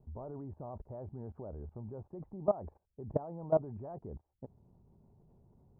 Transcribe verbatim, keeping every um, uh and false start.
Buttery soft cashmere sweaters from just sixty bucks. Italian leather jackets.